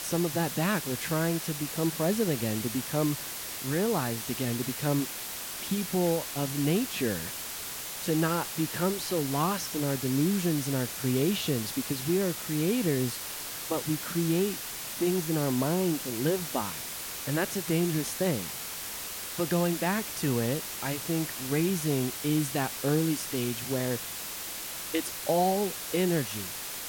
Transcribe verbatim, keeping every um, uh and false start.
some of that back. We're trying to become present again, to become realized again, to become people of nature, to not become so lost in our delusions and our creations, because we are creators, but we create things in our mind to live by, and that's a dangerous thing. But going back to it, I think raising is that early stage where it's all energy.